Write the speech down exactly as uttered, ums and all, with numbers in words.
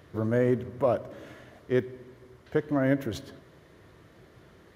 ever made, but it piqued my interest.